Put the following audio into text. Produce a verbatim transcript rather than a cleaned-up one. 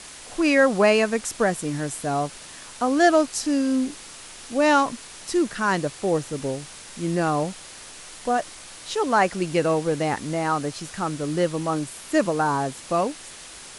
queer way of expressing herself, a little too, well, too kind of forcible, you know. But she'll likely get over that now that she's come to live among civilized folks.